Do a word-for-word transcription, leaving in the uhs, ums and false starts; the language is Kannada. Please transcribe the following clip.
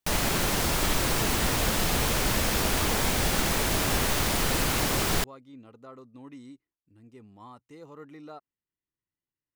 ವಾಗಿ ನಡೆದಾಡೋದ್ ನೋಡಿ ನಂಗೆ ಮಾತೇ ಹೊರಡ್ಲಿಲ್ಲ.